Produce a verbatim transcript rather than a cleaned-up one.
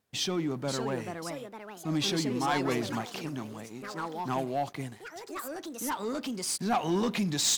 Show you a better way. Let me show you my ways, my kingdom ways. Now walk in it. He's not looking to, he's not looking to, he's not looking to